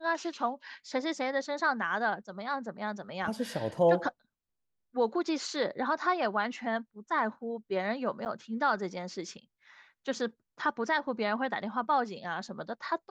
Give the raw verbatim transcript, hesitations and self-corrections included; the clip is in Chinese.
啊是从谁谁谁的身上拿的，怎么样怎么样怎么样，他是小偷。就可我估计是，然后他也完全不在乎别人有没有听到这件事情，就是他不在乎别人会打电话报警啊什么的，他